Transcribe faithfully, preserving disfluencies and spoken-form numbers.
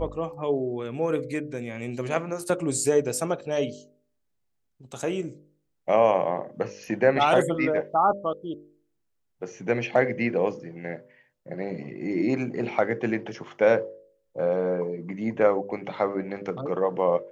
بكرهها ومقرف جدا، يعني انت مش عارف الناس تاكله ازاي، ده سمك ني، متخيل؟ اه اه بس ده انت مش حاجة عارف ال- انت جديدة. عارفه اكيد. بس ده مش حاجة جديدة، قصدي ان يعني ايه ال- إيه الحاجات اللي انت شفتها آه جديدة وكنت حابب ان انت تجربها؟